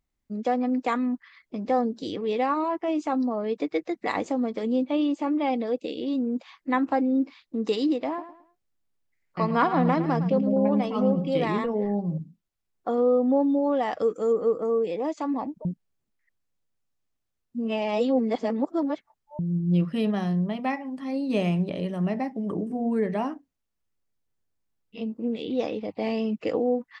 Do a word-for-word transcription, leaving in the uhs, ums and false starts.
mình cho năm trăm, mình cho một triệu vậy đó, cái xong rồi tích tích tích lại, xong rồi tự nhiên thấy sắm ra nữa chỉ năm phân chỉ gì đó. Còn nói mà nói mà kêu mua này mua kia là luôn. ừ mua mua là ừ ừ ừ ừ vậy đó, xong không nghề dùng ra sẽ mất không hết. Nhiều khi mà mấy bác thấy vàng vậy là mấy bác cũng đủ vui rồi đó. Em cũng nghĩ vậy thật ra, kiểu